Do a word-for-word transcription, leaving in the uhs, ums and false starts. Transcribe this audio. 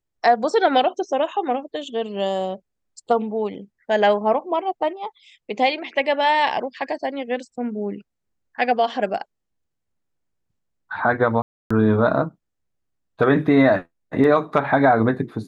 آه، بصي لما رحت الصراحة ما رحتش غير آه، اسطنبول. فلو هروح مرة تانية بيتهيألي محتاجة بقى أروح حاجة تانية غير اسطنبول، حاجة بحر بقى. حاجة بحر بقى. طب انت ايه ايه اكتر حاجة عجبتك في